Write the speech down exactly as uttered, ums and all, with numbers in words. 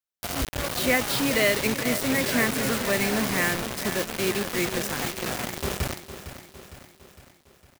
She had cheated, increasing her chances of winning the hand to the eighty-three percent.